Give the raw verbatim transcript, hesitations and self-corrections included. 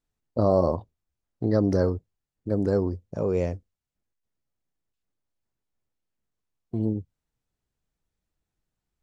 اه، جامدة أوي. جامدة أوي أوي يعني. مم.